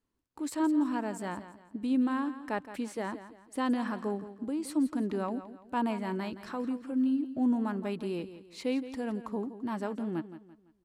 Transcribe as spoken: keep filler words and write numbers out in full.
कुषाण महाराजा बीमा कादफीजआ जानो हागौ बै समखोन्दोआव बानायजानाय खाउरिफोरनि अनुमान बायदियै शैव धोरोमखौ नाजावदोंमोन।